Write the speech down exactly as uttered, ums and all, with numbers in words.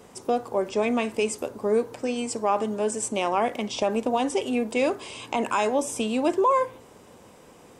Facebook or join my Facebook group, please, Robin Moses Nail Art, and show me the ones that you do, and I will see you with more.